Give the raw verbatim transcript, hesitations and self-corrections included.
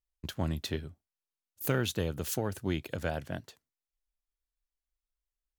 twenty-two, Thursday of the fourth week of Advent.